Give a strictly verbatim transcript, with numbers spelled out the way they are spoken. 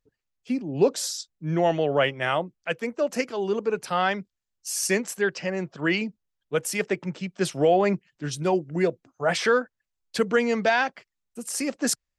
He looks normal right now. I think they'll take a little bit of time since they're ten and three. Let's see if they can keep this rolling. There's no real pressure to bring him back. Let's see if this